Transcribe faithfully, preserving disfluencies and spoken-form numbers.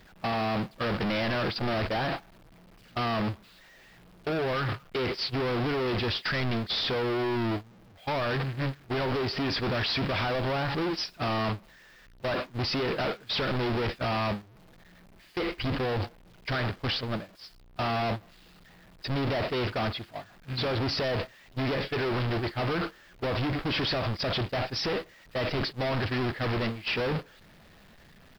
um, or a banana or something like that. Um, or it's you're literally just training so hard. Mm-hmm. We don't really see this with our super high-level athletes, um, but we see it uh, certainly with um, fit people trying to push the limits. Um, to me, that they've gone too far. Mm-hmm. So as we said, you get fitter when you recover. Well, if you push yourself in such a deficit that it takes longer for you to recover than you should,